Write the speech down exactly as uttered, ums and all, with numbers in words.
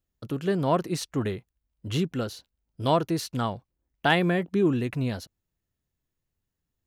हातूंतले north east today, जी plus, north east नाव, time ऍटबी उल्लेखनीय आसात.